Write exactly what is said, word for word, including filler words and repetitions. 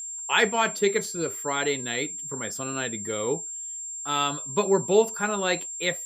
I bought tickets to the Friday night for my son and I to go. Um, but we're both kind of like, if